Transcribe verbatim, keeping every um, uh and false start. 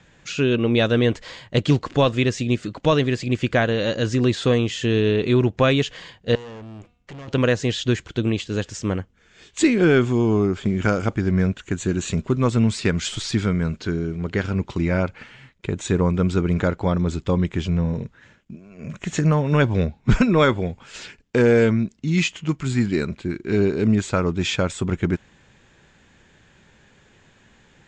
nomeadamente aquilo que, pode vir a signific... que podem vir a significar as eleições uh, europeias. Uh, que nota merecem estes dois protagonistas esta semana? Sim, eu vou enfim, ra- rapidamente, quer dizer assim, quando nós anunciamos sucessivamente uma guerra nuclear, quer dizer, ou andamos a brincar com armas atómicas, não, quer dizer, não, não é bom, não é bom. Uh, e isto do Presidente uh, ameaçar ou deixar sobre a cabeça